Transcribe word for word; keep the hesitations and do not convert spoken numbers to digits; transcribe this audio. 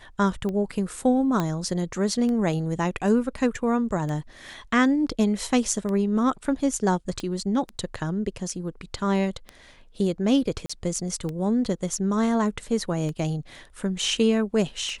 after walking four miles in a drizzling rain without overcoat or umbrella, and in face of a remark from his love that he was not to come because he would be tired, he had made it his business to wander this mile out of his way again from sheer wish,